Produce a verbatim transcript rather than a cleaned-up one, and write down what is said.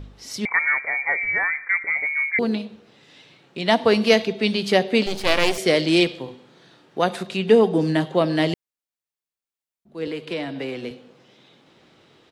Inapoingia kipindi cha pili cha rais aliyepo, watu kidogo mnakuwa mnali kuelekea mbele.